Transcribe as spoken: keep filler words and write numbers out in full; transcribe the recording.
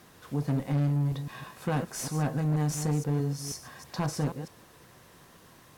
with an end, flax rattling their sabres, tussock